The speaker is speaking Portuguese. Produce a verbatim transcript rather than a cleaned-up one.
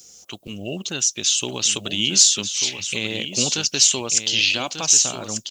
com outras pessoas sobre isso, é, com outras pessoas que já passaram